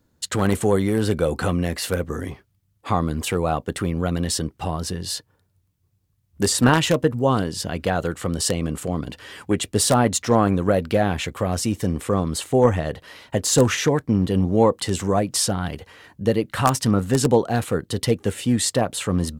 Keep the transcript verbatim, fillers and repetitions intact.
It's twenty-four years ago come next February, Harmon threw out between reminiscent pauses. The smash-up it was, I gathered from the same informant, which, besides drawing the red gash across Ethan Frome's forehead, had so shortened and warped his right side that it cost him a visible effort to take the few steps from his